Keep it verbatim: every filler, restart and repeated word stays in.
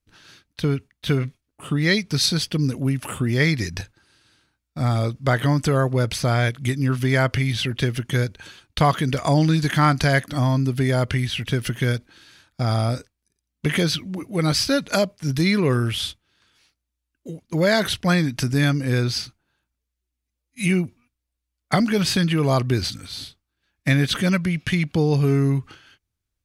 to to create the system that we've created uh, by going through our website, getting your V I P certificate, talking to only the contact on the V I P certificate. Uh, because w- when I set up the dealers, the way I explain it to them is you, I'm going to send you a lot of business, and it's going to be people who